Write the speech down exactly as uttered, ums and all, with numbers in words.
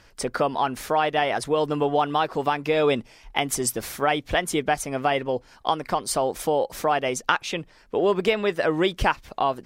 to come on Friday as world number one Michael van Gerwen enters the fray. Plenty of betting available on the console for Friday's action. But we'll begin with a recap of